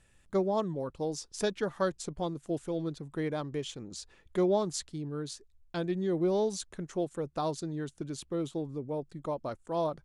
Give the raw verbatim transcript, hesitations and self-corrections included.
Go on, mortals, set your hearts upon the fulfillment of great ambitions. Go on, schemers, and in your wills control for a thousand years the disposal of the wealth you got by fraud.